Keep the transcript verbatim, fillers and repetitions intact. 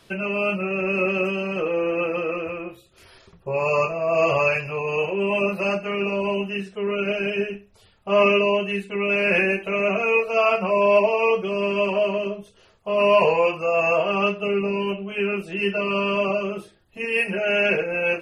For I know that the Lord is great, our Lord is greater than all gods. All that the Lord wills he does, he never